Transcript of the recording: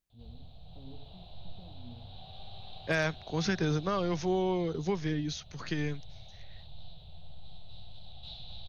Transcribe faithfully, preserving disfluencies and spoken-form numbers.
É, com certeza. Não, eu vou, eu vou ver isso, porque